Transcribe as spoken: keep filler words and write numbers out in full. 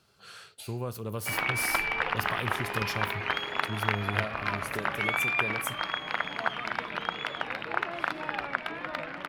sowas, oder was, was, was beeinflusst dein Schaffen? So, ja, der, der letzte, der letzte